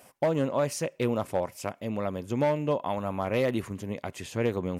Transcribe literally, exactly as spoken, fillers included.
Onion O S è una forza, emula mezzo mondo, ha una marea di funzioni accessorie come un